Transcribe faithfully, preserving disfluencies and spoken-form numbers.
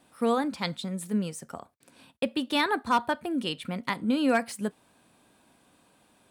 Cruel Intentions the Musical. It began a pop-up engagement at New York's Le